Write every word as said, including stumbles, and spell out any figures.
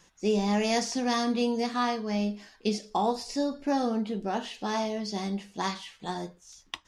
The area surrounding the highway is also prone to brush fires and flash floods.